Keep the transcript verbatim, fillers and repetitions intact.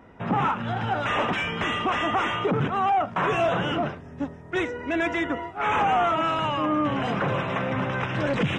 Please నన్ను చేయదు.